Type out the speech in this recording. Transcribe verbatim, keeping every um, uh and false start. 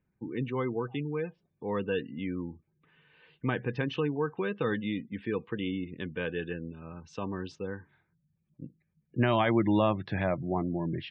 enjoy working with, or that you you might potentially work with, or do you, you feel pretty embedded in uh, Summers there? No, I would love to have one more mission.